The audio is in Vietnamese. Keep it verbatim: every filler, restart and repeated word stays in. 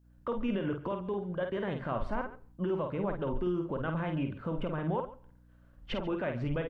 Công ty Điện lực Kon Tum đã tiến hành khảo sát, đưa vào kế hoạch đầu tư của năm hai nghìn không trăm hai mươi mốt. Trong bối cảnh dịch bệnh